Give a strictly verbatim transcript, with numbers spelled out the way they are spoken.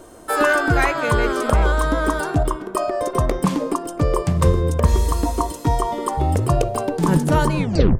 Atani